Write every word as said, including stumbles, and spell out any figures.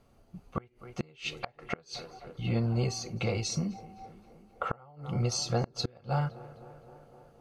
British actress Eunice Gayson, crowned Miss Venezuela